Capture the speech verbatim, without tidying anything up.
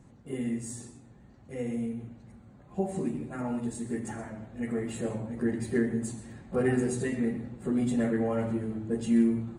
is a, hopefully, not only just a good time and a great show and a great experience, but it is a statement from each and every one of you that you